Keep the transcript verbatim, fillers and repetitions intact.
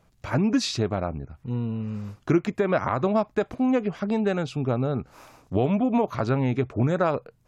반드시 재발합니다. 음. 그렇기 때문에 아동학대 폭력이 확인되는 순간은 원부모 가정에게 보내라